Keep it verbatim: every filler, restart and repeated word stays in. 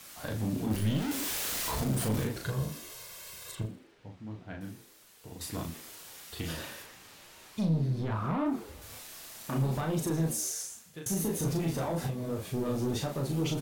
Album und wie kommt von Edgar zu nochmal einem Russland-Thema? Ja, wobei ich das jetzt, das ist jetzt natürlich der Aufhänger dafür. Also ich habe als Überschrift